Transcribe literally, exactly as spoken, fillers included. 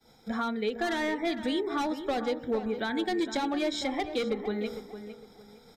धाम लेकर आया है ड्रीम हाउस प्रोजेक्ट, वो भी रानीगंज जामुड़िया शहर के बिल्कुल